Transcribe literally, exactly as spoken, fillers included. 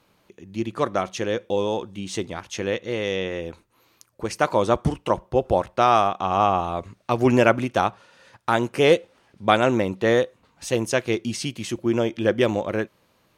di ricordarcele o di segnarcele, e questa cosa purtroppo porta a, a vulnerabilità anche banalmente senza che i siti su cui noi le abbiamo re-